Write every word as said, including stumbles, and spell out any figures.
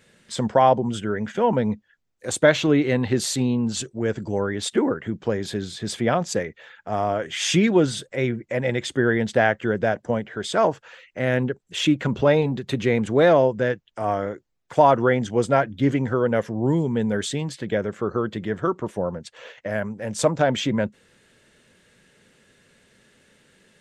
some problems during filming, especially in his scenes with Gloria Stewart, who plays his his fiance. Uh, she was a an inexperienced actor at that point herself, and she complained to James Whale that uh, Claude Rains was not giving her enough room in their scenes together for her to give her performance. And, and sometimes she meant